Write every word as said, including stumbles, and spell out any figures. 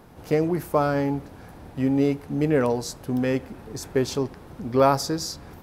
Can we find unique minerals to make special glasses